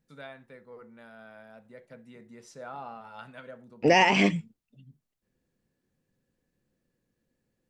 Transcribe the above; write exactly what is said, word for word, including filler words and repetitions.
studente con uh, A D H D e D S A ne avrei avuto eh.